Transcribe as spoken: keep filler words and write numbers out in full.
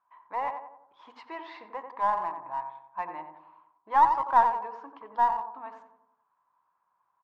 Ve hiçbir şiddet görmediler. Hani yan sokağa gidiyorsun, kediler mutlu mesut